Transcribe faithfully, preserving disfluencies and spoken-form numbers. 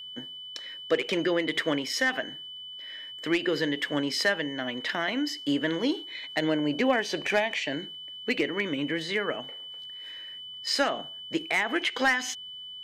but it can go into twenty-seven. three goes into twenty-seven nine times evenly, and when we do our subtraction, we get a remainder zero. So, the average class